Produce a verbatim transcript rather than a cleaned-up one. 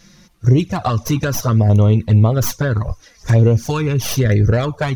Rika altigas la manojn en malespero, kaj refoje ŝiaj raŭkaj